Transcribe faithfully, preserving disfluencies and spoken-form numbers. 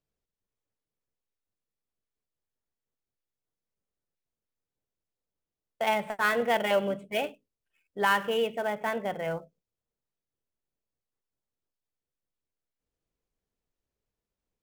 तो एहसान कर रहे हो मुझ पे, लाके ये सब एहसान कर रहे हो।